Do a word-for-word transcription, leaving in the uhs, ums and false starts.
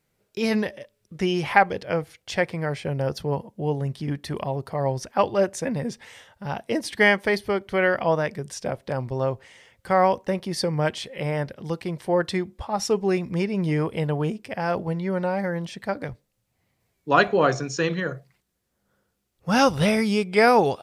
in the habit of checking our show notes, we'll we'll link you to all of Carl's outlets and his uh, Instagram, Facebook, Twitter, all that good stuff down below. Carl, thank you so much, and looking forward to possibly meeting you in a week uh, when you and I are in Chicago. Likewise, and same here. Well, there you go.